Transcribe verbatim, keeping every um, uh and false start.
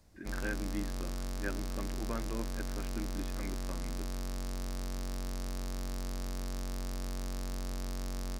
in Grävenwiesbach, während Sankt Oberndorf etwa stündlich angefahren wird.